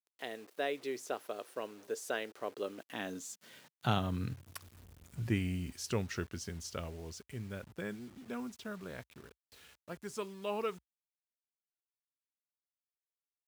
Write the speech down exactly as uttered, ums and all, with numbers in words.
and they do suffer from the same problem as um, the stormtroopers in Star Wars, in that then no one's terribly accurate. Like, there's a lot of